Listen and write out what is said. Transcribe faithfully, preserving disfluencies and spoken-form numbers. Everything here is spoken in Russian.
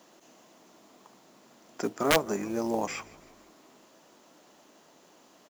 ты правда или ложь